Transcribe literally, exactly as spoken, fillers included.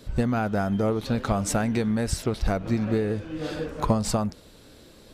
یه معدندار بتونه کانسنگ مس رو تبدیل به کنسانت